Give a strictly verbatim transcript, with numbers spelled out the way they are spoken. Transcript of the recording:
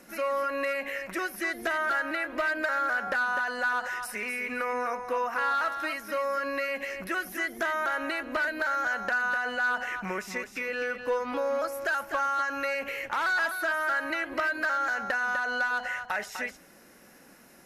ने जुज़दान बना डाला, सीनों को हाफिजों ने जुज़दान बना डाला, मुश्किल को मुस्तफा ने आसान बना डाला। अश